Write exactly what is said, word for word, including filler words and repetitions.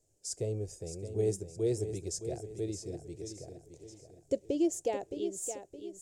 scheme of things, where's the where's the biggest gap? Where do you see the biggest gap? The biggest gap is